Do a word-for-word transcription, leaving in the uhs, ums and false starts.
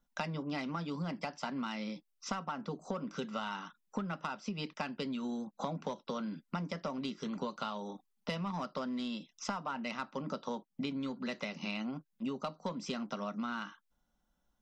การยกย้ายมาอยู่เฮือนจัดสรรใหม่ชาวบ้านทุกคนคิดว่าคุณภาพชีวิตการเป็นอยู่ของพวกตนมันจะต้องดีขึ้นกว่าเก่าแต่มาฮอดตอนนี้ชาวบ้านได้รับผลกระทบดินยุบและแตกแหงอยู่กับความเสี่ยงตลอดมา